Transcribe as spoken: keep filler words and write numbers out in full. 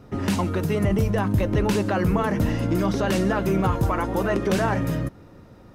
Aunque tiene heridas que tengo que calmar y no salen lágrimas para poder llorar.